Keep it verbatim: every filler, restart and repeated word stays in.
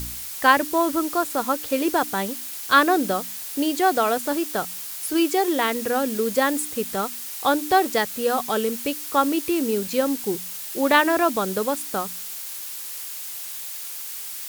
କାର୍ପୋଭ୍‌ଙ୍କ ସହ ଖେଳିବା ପାଇଁ ଆନନ୍ଦ ନିଜ ଦଳ ସହିତ ସ୍ୱିଜରଲ୍ୟାଣ୍ଡର ଲୁଜାନ୍ ସ୍ଥିତ ଅନ୍ତର୍ଜାତୀୟ ଅଲିମ୍ପିକ୍ କମିଟି ମ୍ୟୁଜିୟମକୁ ଉଡ଼ାଣର ବନ୍ଦୋବସ୍ତ